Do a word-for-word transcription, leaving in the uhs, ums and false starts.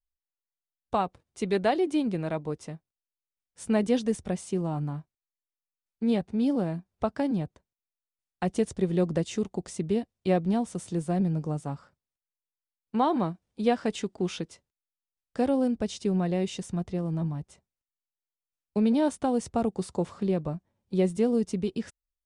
«Пап, тебе дали деньги на работе?» С надеждой спросила она. «Нет, милая, пока нет». Отец привлек дочурку к себе и обнял со слезами на глазах. «Мама, я хочу кушать». Кэролайн почти умоляюще смотрела на мать. «У меня осталось пару кусков хлеба, я сделаю тебе их